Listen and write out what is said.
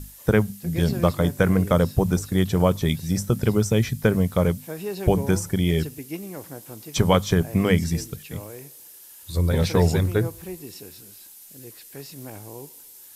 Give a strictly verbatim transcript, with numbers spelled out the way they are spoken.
trebuie, dacă ai termeni care pot descrie ceva ce există, trebuie să ai și termeni care pot descrie ceva ce nu există. Știi? Să dai așa exemple?